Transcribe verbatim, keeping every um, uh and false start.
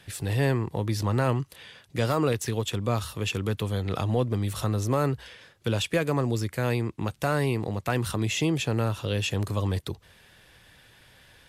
לפניהם או בזמנם, גרם ליצירות של באך ושל בטהובן לעמוד במבחן הזמן, ולהשפיע גם על מוזיקאים מאתיים או מאתיים וחמישים שנה אחרי שהם כבר מתו.